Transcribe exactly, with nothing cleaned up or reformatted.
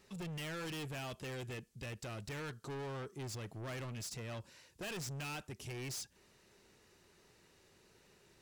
The narrative out there that that uh, Derek Gore is like right on his tail. That is not the case.